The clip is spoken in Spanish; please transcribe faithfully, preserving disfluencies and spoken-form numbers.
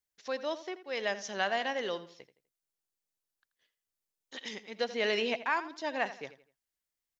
fue doce, pues la ensalada era del once. Entonces yo le dije, ah, muchas gracias.